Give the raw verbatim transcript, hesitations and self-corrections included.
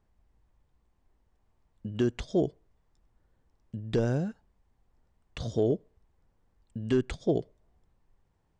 De trop. De trop. De trop.